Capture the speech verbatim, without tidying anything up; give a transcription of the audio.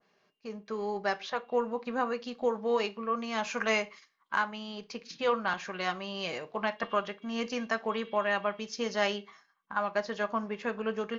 কিন্তু ব্যবসা করব কিভাবে কি করব এগুলো নিয়ে আসলে আমি ঠিক শিওর না। আসলে আমি কোনো একটা প্রজেক্ট নিয়ে চিন্তা করি, পরে আবার পিছিয়ে যাই। আমার কাছে যখন বিষয়গুলো জটিল